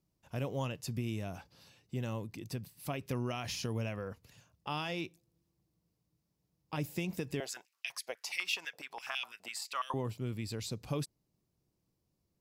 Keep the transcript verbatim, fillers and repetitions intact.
I don't want it to be, uh, you know, to fight the rush or whatever. I, I think that there's an expectation that people have that these Star Wars movies are supposed